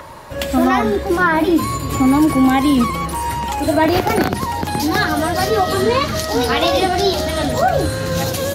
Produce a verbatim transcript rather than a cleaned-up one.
সোনাম কুমারী। সোনাম কুমারী, তোর বাড়ি এখানে? না, আমার বাড়ি ওখানে। আরে এর বাড়ি এখানে।